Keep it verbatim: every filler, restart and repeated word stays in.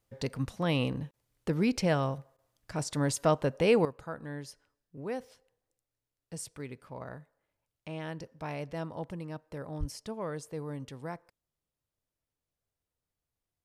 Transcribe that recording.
to complain. The retail customers felt that they were partners with Esprit de Corps, and by them opening up their own stores, they were in direct